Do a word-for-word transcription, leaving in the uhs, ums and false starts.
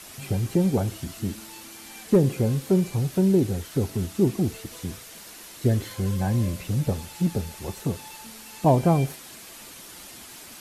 权监管体系，健全分层分类的社会救助体系，坚持男女平等基本国策，保障